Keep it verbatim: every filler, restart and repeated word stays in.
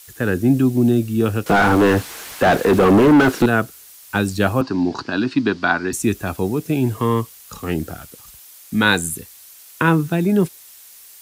بهتر از این دو گونه گیاه قهوه در ادامه مطلب از جهات مختلفی به بررسی تفاوت اینها خواهیم پرداخت. مزه. اولین و